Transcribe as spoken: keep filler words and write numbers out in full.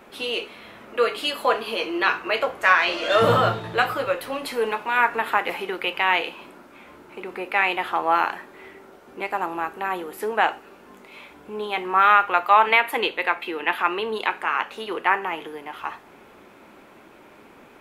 ที่โดยที่คนเห็นน่ะไม่ตกใจเออแล้วคือแบบชุ่มชื้นมากๆนะคะเดี๋ยวให้ดูใกล้ๆให้ดูใกล้ๆนะคะว่าเนี่ยกำลังมาร์กหน้าอยู่ซึ่งแบบเนียนมากแล้วก็แนบสนิทไปกับผิวนะคะไม่มีอากาศที่อยู่ด้านในเลยนะคะ